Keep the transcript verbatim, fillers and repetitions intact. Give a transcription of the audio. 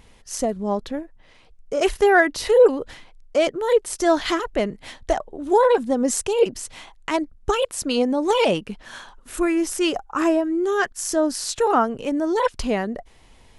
said Walter. "If there are two, it might still happen that one of them escapes and bites me in the leg, for you see I am not so strong in the left hand